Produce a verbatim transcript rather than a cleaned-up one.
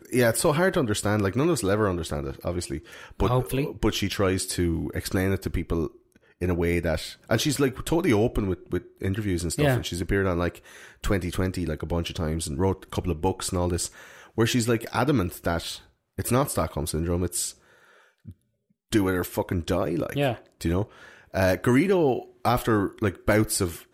Yeah, it's so hard to understand. Like, none of us will ever understand it, obviously. But, Hopefully. But she tries to explain it to people in a way that... And she's, like, totally open with, with interviews and stuff. Yeah. And she's appeared on, like, twenty twenty, like, a bunch of times and wrote a couple of books and all this, where she's, like, adamant that it's not Stockholm Syndrome. It's do it or fucking die, like. Yeah. Do you know? Uh, Garrido, after, like, bouts of